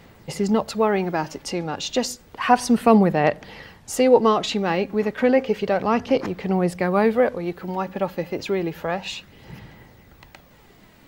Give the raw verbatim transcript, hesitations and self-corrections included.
This is not to worrying about it too much. Just have some fun with it. See what marks you make. With acrylic, if you don't like it, you can always go over it, or you can wipe it off if it's really fresh.